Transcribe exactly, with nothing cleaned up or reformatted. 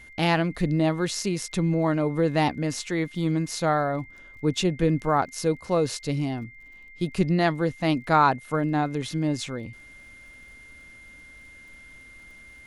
Adam could never cease to mourn over that mystery of human sorrow which had been brought so close to him. He could never thank God for another's misery.